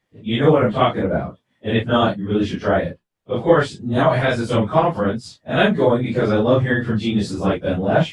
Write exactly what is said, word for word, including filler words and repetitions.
You know what I'm talking about. And if not, you really should try it. Of course, now it has its own conference, and I'm going because I love hearing from geniuses like Ben Lesh,